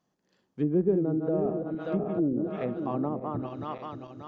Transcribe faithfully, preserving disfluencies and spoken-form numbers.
Vivekananda, Tipu, and Arnab.